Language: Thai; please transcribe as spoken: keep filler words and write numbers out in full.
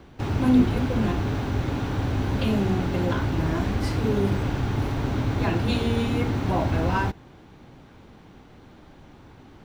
มันอยู่ที่คุณนัทเองเป็นหลักนะคืออย่างที่บอกไปว่า